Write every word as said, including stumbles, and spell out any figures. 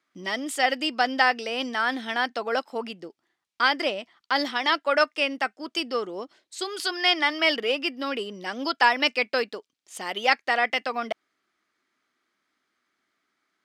ನನ್ ಸರದಿ ಬಂದಾಗ್ಲೇ ನಾನ್ ಹಣ ತಗೊಳಕ್ ಹೋಗಿದ್ದು, ಆದ್ರೆ ಅಲ್ಲ್ ಹಣ ಕೊಡೋಕ್ಕೇಂತ ಕೂತಿದ್ದೋರು ಸುಮ್ಸುಮ್ನೆ ನನ್ಮೇಲ್ ರೇಗಿದ್ನೋಡಿ ನಂಗೂ ತಾಳ್ಮೆ ಕೆಟ್ಟೋಯ್ತು. ಸರ್ಯಾಗ್ ತರಾಟೆ ತಗೊಂಡೆ.